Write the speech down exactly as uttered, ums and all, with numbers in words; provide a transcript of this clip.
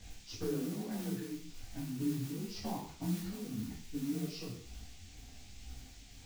Spare no energy and leave no spot unturned in your search.